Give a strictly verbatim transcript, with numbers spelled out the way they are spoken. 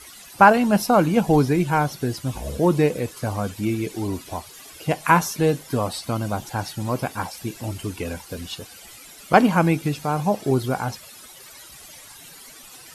برای مثال یه حوزه‌ای هست به اسم خود اتحادیه اروپا که اصل داستان و تصمیمات اصلی اون تو گرفته میشه، ولی همه کشورها عضو اصل